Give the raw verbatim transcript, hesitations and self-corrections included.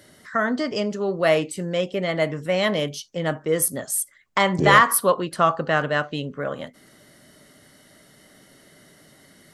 turned it into a way to make it an advantage in a business. And yeah. that's what we talk about, about being brilliant.